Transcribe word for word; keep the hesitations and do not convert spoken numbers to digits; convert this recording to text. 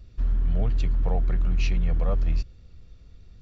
мультик про приключения брата и сестры.